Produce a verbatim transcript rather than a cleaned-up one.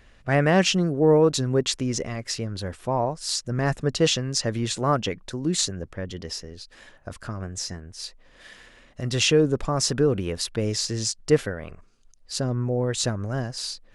By imagining worlds in which these axioms are false, the mathematicians have used logic to loosen the prejudices of common sense, and to show the possibility of spaces differing, some more, some less,